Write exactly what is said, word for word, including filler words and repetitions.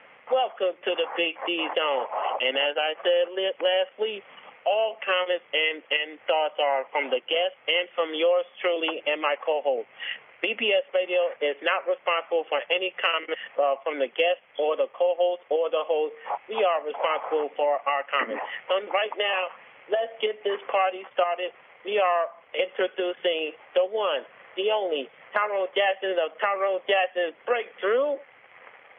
Welcome to the Big D Zone. And as I said last week, all comments and, and thoughts are from the guest and from yours truly and my co-host. B P S Radio is not responsible for any comments uh, from the guest or the co-host or the host. We are responsible for our comments. So right now, let's get this party started. We are introducing the one, the only, Tyrone Jackson of Tyrone Jackson's Breakthrough